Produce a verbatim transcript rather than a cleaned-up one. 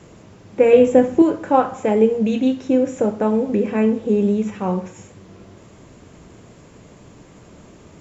there is a food court selling B B Q Sotong behind Halley's house